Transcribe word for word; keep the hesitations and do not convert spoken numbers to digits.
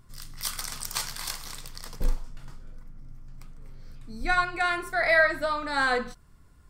Young Guns for Arizona.